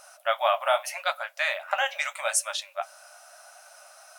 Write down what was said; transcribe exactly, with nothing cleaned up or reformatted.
라고 아브라함이 생각할 때 하나님이 이렇게 말씀하시는 거야.